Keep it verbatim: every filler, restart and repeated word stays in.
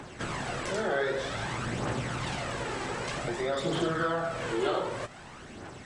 Alright. Anything else, Mister Rivera? No.